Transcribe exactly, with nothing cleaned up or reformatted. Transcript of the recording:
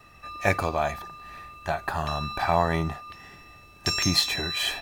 ecolife dot com, powering the Peace Church.